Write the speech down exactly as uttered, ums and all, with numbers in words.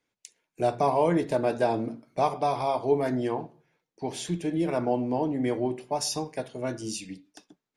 La parole est à Madame Barbara Romagnan, pour soutenir l'amendement numéro trois cent quatre-vingt-dix-huit.